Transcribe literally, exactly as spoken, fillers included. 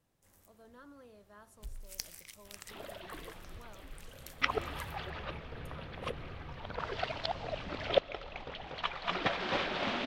Although nominally a vassal state of the Polish Union as well.